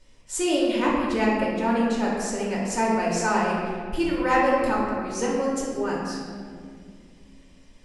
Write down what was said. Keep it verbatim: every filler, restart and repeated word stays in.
Seeing Happy Jack and Johnny Chuck sitting side by side, Peter Rabbit caught the resemblance at once.